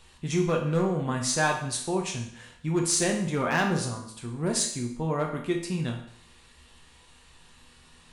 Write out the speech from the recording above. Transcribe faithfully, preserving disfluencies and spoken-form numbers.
Did you but know my sad misfortune, you would send your Amazons to rescue poor Abricotina.